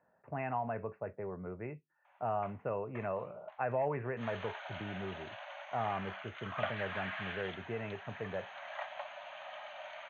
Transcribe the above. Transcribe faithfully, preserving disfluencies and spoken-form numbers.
plan all my books like they were movies. Um, so, you know, I've always written my books to be movies. Um, it's just been something I've done from the very beginning. It's something that